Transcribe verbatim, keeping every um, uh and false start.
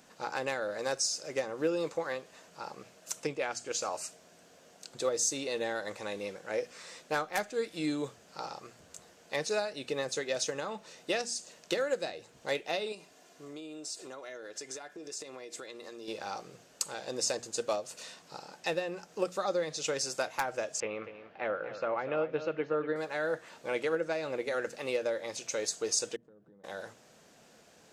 uh, an error. And that's, again, a really important um, thing to ask yourself. Do I see an error, and can I name it, right? Now, after you um, answer that, you can answer yes or no. Yes, get rid of A, right? A means no error. It's exactly the same way it's written in the um, uh, in the sentence above. Uh, and then look for other answer choices that have that same error. So I know there's subject-verb agreement error. I'm going to get rid of A. I'm going to get rid of any other answer choice with subject-verb agreement error.